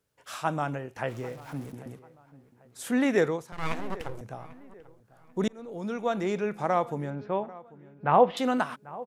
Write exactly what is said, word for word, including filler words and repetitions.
하만을 달게 합니다. 순리대로 사람은 행복합니다. 우리는 오늘과 내일을 바라보면서 나 없이는